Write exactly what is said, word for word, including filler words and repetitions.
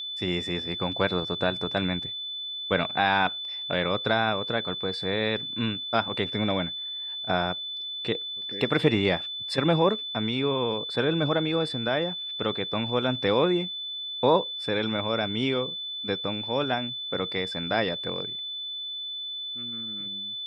Sí, sí, sí, concuerdo, total, totalmente. Bueno, ah, a ver, otra, otra, ¿cuál puede ser? Mm, ah, ok, tengo una buena. Ah, ¿qué, Ok. qué preferiría? ¿Ser mejor amigo, ser el mejor amigo de Zendaya, pero que Tom Holland te odie? ¿O ser el mejor amigo de Tom Holland, pero que Zendaya te odie? Mm,